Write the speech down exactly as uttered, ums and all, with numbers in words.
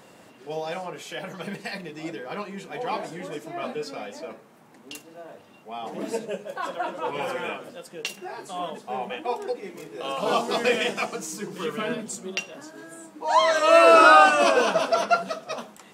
Well, I don't want to shatter my magnet either. I don't usually. I drop it usually from about this high. So. Wow. That's good. That's good. Oh, oh man. Oh, oh, oh man. That was super. Oh!